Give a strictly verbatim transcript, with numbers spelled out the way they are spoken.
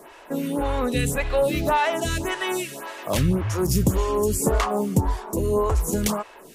जैसे कोई गाए रागनी हम तुझको सनम ओ सनम।